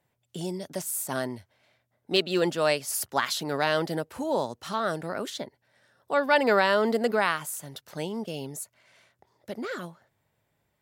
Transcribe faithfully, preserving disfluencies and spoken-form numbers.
in the sun. Maybe you enjoy splashing around in a pool, pond, or ocean, or running around in the grass and playing games. But now,